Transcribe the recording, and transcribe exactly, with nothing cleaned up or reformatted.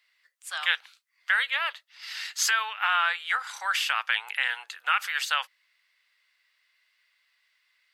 So good. Very good. So, uh, you're horse shopping, and not for yourself.